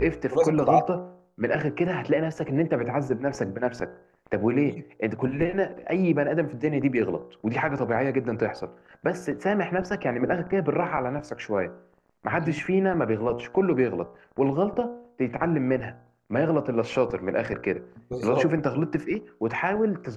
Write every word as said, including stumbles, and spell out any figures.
وقفت في ولازم كل تتعلم. غلطه، من الاخر كده هتلاقي نفسك ان انت بتعذب نفسك بنفسك. طب وليه؟ انت كلنا، اي بني ادم في الدنيا دي بيغلط، ودي حاجه طبيعيه جدا تحصل. بس تسامح نفسك، يعني من الاخر كده بالراحه على نفسك شويه. محدش فينا ما بيغلطش، كله بيغلط، والغلطه تتعلم منها. ما يغلط الا الشاطر، من الاخر كده. اللي هو شوف بالظبط. انت غلطت في ايه وتحاول